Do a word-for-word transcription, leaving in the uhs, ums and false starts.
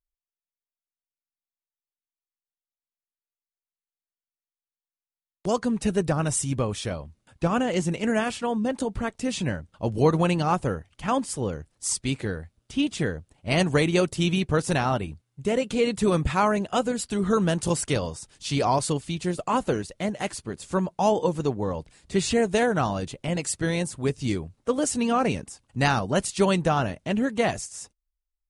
Welcome to the Donna Sebo Show. Donna is an international mental practitioner, award-winning author, counselor, speaker, teacher, and radio T V personality. Dedicated to empowering others through her mental skills, she also features authors and experts from all over the world to share their knowledge and experience with you, the listening audience. Now, let's join Donna and her guests.